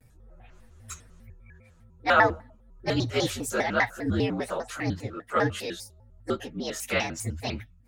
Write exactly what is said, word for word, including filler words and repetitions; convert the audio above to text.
Now, many patients that are not familiar with alternative approaches look at me askance and think,